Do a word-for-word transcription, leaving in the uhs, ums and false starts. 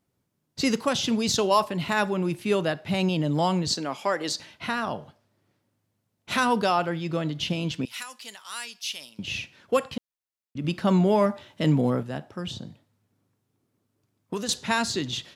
See, the question we so often have when we feel that panging and longness in our heart is, how? How, God, are you going to change me? How can I change? What can I do to become more and more of that person? Well, this passage